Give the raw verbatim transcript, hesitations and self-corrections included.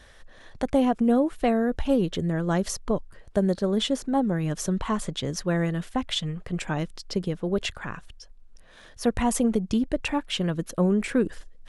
that they have no fairer page in their life's book than the delicious memory of some passages wherein affection contrived to give a witchcraft, surpassing the deep attraction of its own truth,